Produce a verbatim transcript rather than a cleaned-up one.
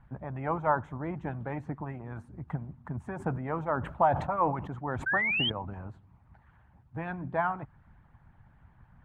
And the Ozarks region basically is, it con consists of the Ozarks Plateau, which is where Springfield is. Then down